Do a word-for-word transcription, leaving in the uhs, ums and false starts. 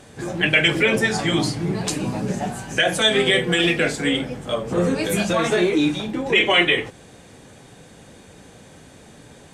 And the difference is huge. That's why we get milliliters uh, three point eight.